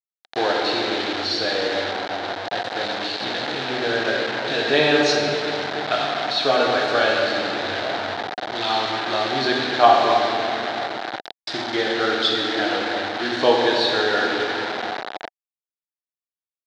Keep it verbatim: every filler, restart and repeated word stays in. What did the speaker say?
for a team to say, I think, you know, either in a, in a dance, and, uh, surrounded by friends, and loud, loud music and talking, to get her to kind of refocus her